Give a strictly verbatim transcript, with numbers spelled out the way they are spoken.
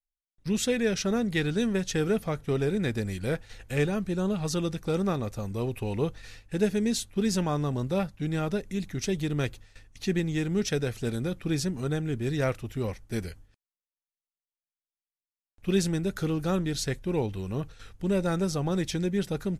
Rusya ile yaşanan gerilim ve çevre faktörleri nedeniyle eylem planı hazırladıklarını anlatan Davutoğlu, hedefimiz turizm anlamında dünyada ilk üçe girmek, iki bin yirmi üç hedeflerinde turizm önemli bir yer tutuyor, dedi. Turizmin de kırılgan bir sektör olduğunu, bu nedenle zaman içinde bir takım